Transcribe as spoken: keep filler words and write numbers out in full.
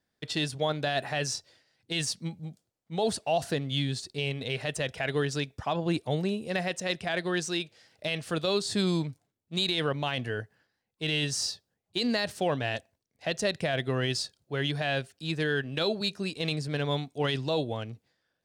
which is one that has is m- most often used in a head-to-head categories league, probably only in a head-to-head categories league. And for those who need a reminder, it is in that format, head-to-head categories, where you have either no weekly innings minimum or a low one.